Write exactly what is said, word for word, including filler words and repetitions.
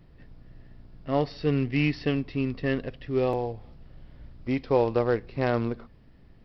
Elson V seventeen ten F two L V twelve diverted cam.